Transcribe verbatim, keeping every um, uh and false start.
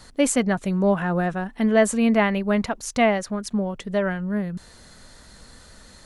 They said nothing more, however, and Leslie and Annie went upstairs once more to their own room.